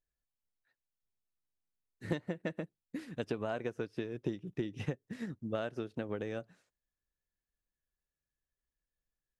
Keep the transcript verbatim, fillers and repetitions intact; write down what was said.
अच्छा बाहर का सोचे, ठीक है ठीक है। बाहर सोचना पड़ेगा।